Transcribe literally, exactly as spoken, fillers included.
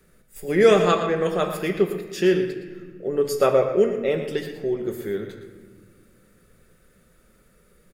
Früher haben wir noch am Friedhof gechillt und uns dabei unendlich cool gefühlt.